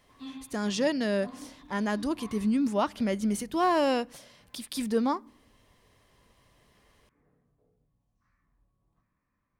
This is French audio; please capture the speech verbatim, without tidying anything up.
C'était un jeune, euh, un ado qui était venu me voir, qui m'a dit « Mais c'est toi, euh, Kiff Kiff demain ?»